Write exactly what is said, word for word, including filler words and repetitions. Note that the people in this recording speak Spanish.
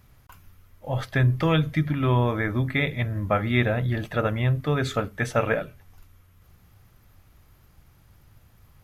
Ostentó el título de duque en Baviera y el tratamiento de Su Alteza Real.